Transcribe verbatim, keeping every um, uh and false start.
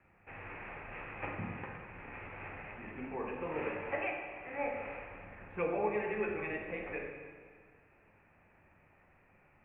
Moving forward just a little bit. Okay, and then. So what we're going to do is we're going to take this